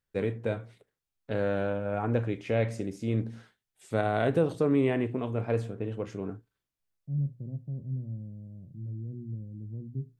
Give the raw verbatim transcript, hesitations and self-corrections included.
زاريتا، آه عندك ريتشاك، سيليسين. فانت تختار مين يعني يكون افضل حارس في تاريخ برشلونة؟ انا بصراحه انا ميال لفالديز.